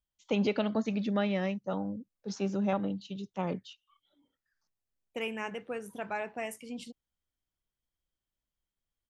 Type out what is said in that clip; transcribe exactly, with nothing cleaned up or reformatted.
Tem dia que eu não consigo ir de manhã, então preciso realmente ir de tarde. Treinar depois do trabalho parece que a gente